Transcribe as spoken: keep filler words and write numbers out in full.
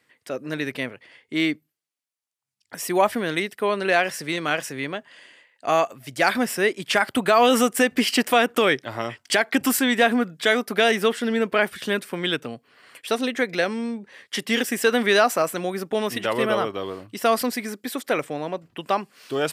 Това, нали, декември. И си лафиме, нали, такова, нали, аре се видим, аре се видиме. А, видяхме се и чак тогава зацепиш, че това е той. Ага. Чак като се видяхме, чак до тогава изобщо не ми направи впечатлението фамилията му. Защото нали, човек, гледам четирийсет и седем видеа, аз не мога да запомня всички да, имена. Да, да, да, да. И само съм си ги записал в телефона, ама до там. Той аз